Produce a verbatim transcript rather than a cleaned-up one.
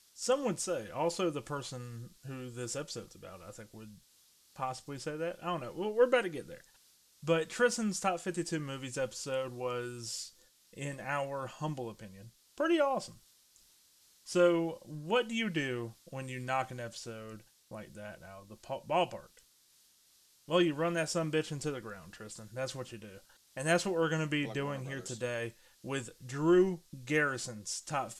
Some would say. Also, the person who this episode's about, I think, would possibly say that. I don't know. Well, we're about to get there. But Tristan's Top fifty-two Movies episode was, in our humble opinion, pretty awesome. So, what do you do when you knock an episode like that out of the ballpark? Well, you run that sumbitch into the ground, Tristan. That's what you do. And that's what we're going to be like doing here today with Drew Garrison's Top